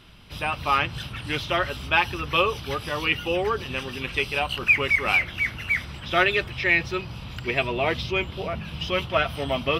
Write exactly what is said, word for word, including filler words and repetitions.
Out fine. We're going to start at the back of the boat, work our way forward, and then we're going to take it out for a quick ride. Starting at the transom, we have a large swim, pl swim platform on both